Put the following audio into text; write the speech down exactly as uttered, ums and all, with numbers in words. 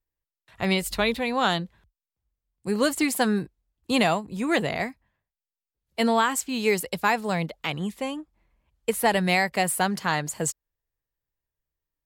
I mean, it's twenty twenty-one. We've lived through some, you know, you were there. In the last few years, if I've learned anything, it's that America sometimes has